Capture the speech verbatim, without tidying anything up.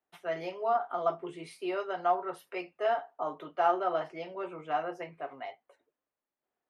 nostra llengua en la posició de nou respecte al total de les llengües usades a Internet.